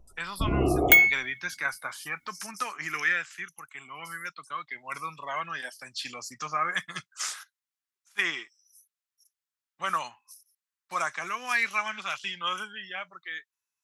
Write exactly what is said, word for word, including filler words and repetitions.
esos son ingredientes que hasta cierto punto, y lo voy a decir porque luego a mí me ha tocado que muerde un rábano y hasta enchilosito, ¿sabe? Sí. Bueno, por acá luego hay rábanos así, no sé si ya, porque